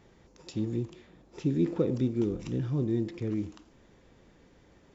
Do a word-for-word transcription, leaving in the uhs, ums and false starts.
T V T V quite bigger [what] then how do you want to carry